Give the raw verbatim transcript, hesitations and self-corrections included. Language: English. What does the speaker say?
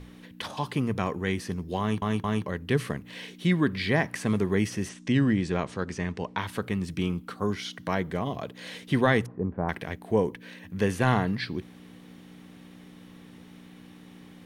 talking about race and why why are different. He rejects some of the racist theories about, for example, Africans being cursed by God. He writes, in fact, I quote, "The Zanj,